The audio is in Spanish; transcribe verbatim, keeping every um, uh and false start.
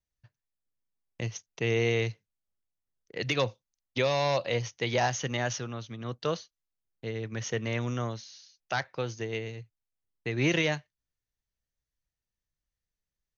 Este, eh, digo, yo este ya cené hace unos minutos. Eh, me cené unos tacos de, de birria.